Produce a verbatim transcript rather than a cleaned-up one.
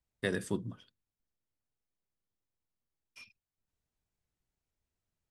que de fútbol.